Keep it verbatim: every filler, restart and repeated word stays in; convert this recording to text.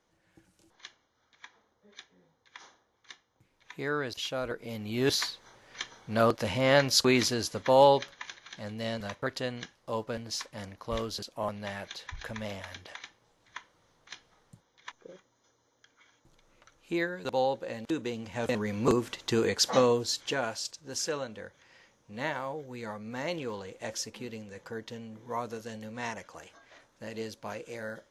Here is shutter in use. Note the hand squeezes the bulb and then the curtain opens and closes on that command. Here the bulb and tubing have been removed to expose just the cylinder. Now we are manually executing the curtain rather than pneumatically, that is by air